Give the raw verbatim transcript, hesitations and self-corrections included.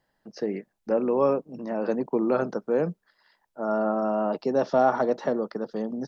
رومانسية، ده اللي هو يعني أغانيه كلها أنت فاهم. آه كده فيها حاجات حلوة كده فاهمني.